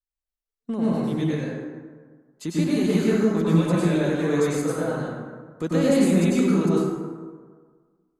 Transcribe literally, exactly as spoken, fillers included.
Ну, не беда. Теперь я ехал, внимательно оглядываясь по сторонам, пытаясь найти кого-то.